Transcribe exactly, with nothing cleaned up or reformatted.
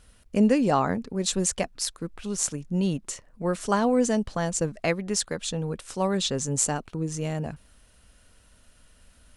In the yard, which was kept scrupulously neat, were flowers and plants of every description which flourishes in South Louisiana.